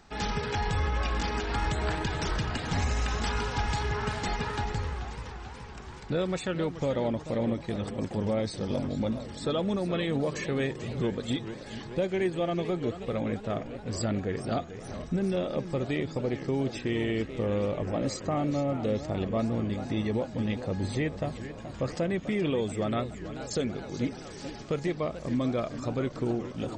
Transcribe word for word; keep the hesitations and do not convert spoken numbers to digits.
د مشرلو په روانو خبرونو کې د خپل قربای سره عموما سلامونه منی وخت شوه دو بجې دا غړي ځوانانو غږ خبرونه ته ځانګړي دا نن پر دې خبرې کوو چې په افغانستان د طالبانو نږدې یو اونۍ قبضه ته پښتني پیغلو ځوانان څنګه ګوري پر دې به موږ خبرې کوو.